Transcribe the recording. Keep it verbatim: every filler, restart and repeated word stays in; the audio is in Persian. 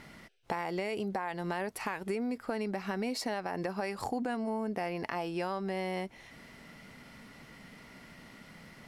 بله، این برنامه رو تقدیم میکنیم به همه شنونده های خوبمون در این ایام